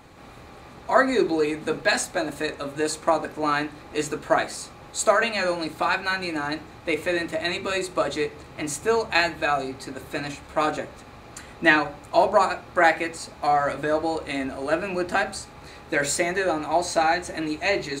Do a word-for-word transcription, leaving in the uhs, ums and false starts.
Arguably, the best benefit of this product line is the price. Starting at only five ninety-nine, they fit into anybody's budget and still add value to the finished project. Now, all bra brackets are available in eleven wood types. They're sanded on all sides and the edge is